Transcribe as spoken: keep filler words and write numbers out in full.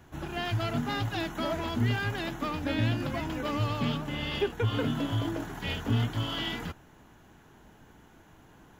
Recordate cómo viene con el bongo.